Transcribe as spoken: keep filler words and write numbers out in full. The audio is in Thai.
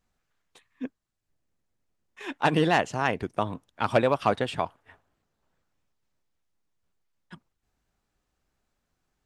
อันนี้แหละใช่ถูกต้องอ่ะเขาเรียกว่า culture shock